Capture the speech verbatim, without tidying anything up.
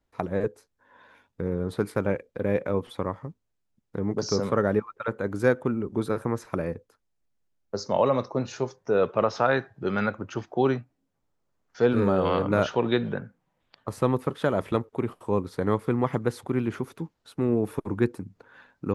حلقات. آه، مسلسل رايق رايق أوي بصراحة. آه، ممكن بس تتفرج عليه، ثلاث أجزاء، كل جزء خمس حلقات. بس معقولة ما تكونش شفت باراسايت بما انك بتشوف كوري؟ فيلم أه لا، مشهور جدا. أصلا ما اتفرجتش على أفلام كوري خالص، يعني هو فيلم واحد بس كوري اللي شفته اسمه فورجيتن، اللي